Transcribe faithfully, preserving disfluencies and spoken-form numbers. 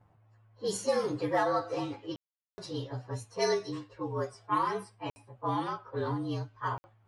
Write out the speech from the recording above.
He soon developed an ideology of hostility towards France as the former colonial power.